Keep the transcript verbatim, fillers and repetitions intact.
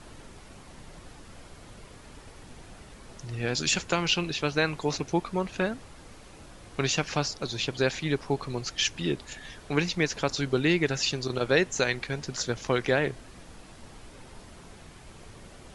Ja, also ich habe damals schon, ich war sehr ein großer Pokémon-Fan. Und ich habe fast, also ich habe sehr viele Pokémons gespielt. Und wenn ich mir jetzt gerade so überlege, dass ich in so einer Welt sein könnte, das wäre voll geil.